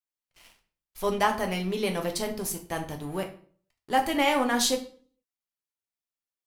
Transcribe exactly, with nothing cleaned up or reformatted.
Fondata nel millenovecentosettantadue, l'Ateneo nasce